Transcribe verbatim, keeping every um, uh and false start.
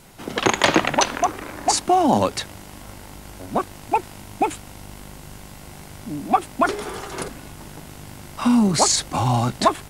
Spot. Oh, Spot.